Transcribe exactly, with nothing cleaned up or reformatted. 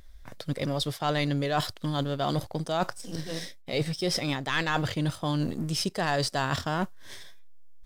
Toen ik eenmaal was bevallen in de middag, toen hadden we wel nog contact. Mm-hmm. Eventjes. En ja, daarna beginnen gewoon die ziekenhuisdagen.